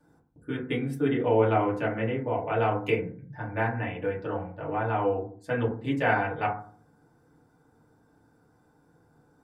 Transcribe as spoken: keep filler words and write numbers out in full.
คือ Think Studio เราจะไม่ได้บอกว่าเราเก่งทางด้านไหนโดยตรงแต่ว่าเราสนุกที่จะรับ